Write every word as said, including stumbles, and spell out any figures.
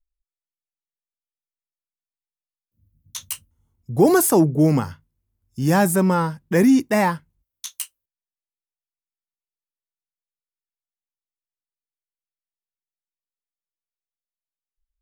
Goma sau goma ya zama ɗari ɗaya.